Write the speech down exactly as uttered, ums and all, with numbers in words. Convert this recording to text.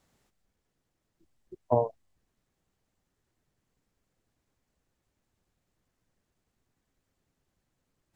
Ồ,